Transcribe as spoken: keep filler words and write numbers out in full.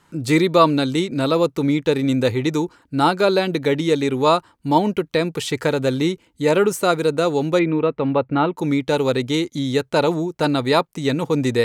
ಜಿರಿಬಾಮ್ನಲ್ಲಿ ನಲವತ್ತು ಮೀಟರಿನಿಂದ ಹಿಡಿದು ನಾಗಾಲ್ಯಾಂಡ್ ಗಡಿಯಲ್ಲಿರುವ ಮೌಂಟ್ ಟೆಂಪ್ ಶಿಖರದಲ್ಲಿ ಎರಡು ಸಾವಿರದ ಒಂಬೈನೂರ ತೊಂಬತ್ನಾಲ್ಕು ಮೀಟರ್ ವರೆಗೆ ಈ ಎತ್ತರವು ತನ್ನ ವ್ಯಾಪ್ತಿಯನ್ನು ಹೊಂದಿದೆ.